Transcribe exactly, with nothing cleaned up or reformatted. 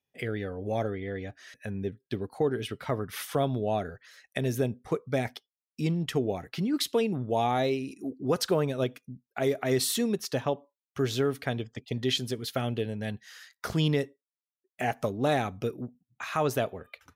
area or watery area, and the, the recorder is recovered from water and is then put back into water. Can you explain why, what's going on? Like, I, I assume it's to help preserve kind of the conditions it was found in and then clean it at the lab, but how does that work?